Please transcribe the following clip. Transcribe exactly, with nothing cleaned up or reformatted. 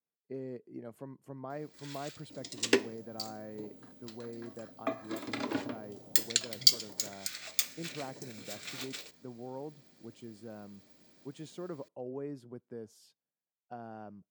it, you know, from from my from my perspective, in the way that I the way that I grew up, and the way that I the way that I sort of uh, interact and investigate the world, which is um, which is sort of always with this um,